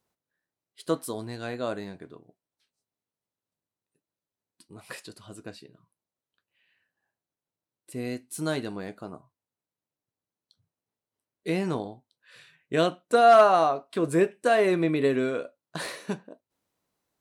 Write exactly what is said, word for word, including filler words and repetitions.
一つお願いがあるんやけど、なんかちょっと恥ずかしいな。手繋いでもええかな。ええの？やったー！今日絶対ええ目見れる。